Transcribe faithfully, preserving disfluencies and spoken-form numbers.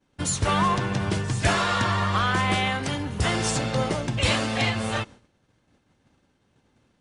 Strong.